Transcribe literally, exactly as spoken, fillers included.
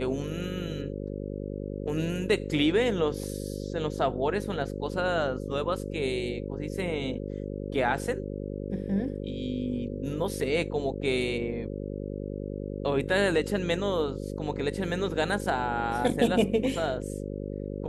un, un declive en los, en los sabores o en las cosas nuevas que, ¿cómo se dice? Que hacen. Uh-huh. Y no sé, como que ahorita le echan menos, como que le echan menos ganas a hacer las cosas